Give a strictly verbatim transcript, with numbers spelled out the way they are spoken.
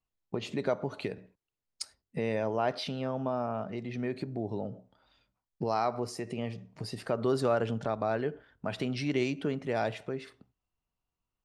Vou te explicar por quê. É, lá tinha uma. Eles meio que burlam. Lá você tem as- você fica doze horas no trabalho, mas tem direito, entre aspas,